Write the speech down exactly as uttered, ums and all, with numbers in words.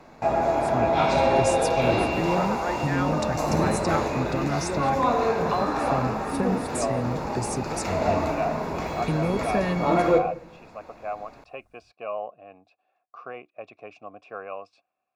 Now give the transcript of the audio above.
Von acht bis zwölf Uhr, Montag, Dienstag und Donnerstag auch von fünfzehn bis siebzehn Uhr. In Notfällen... She's like, okay, I want to take this skill and create educational materials